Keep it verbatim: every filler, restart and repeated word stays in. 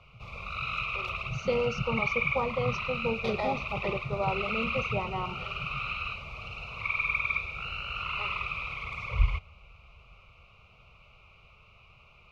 Se desconoce cuál de estos dos le gusta, pero probablemente sean ambos.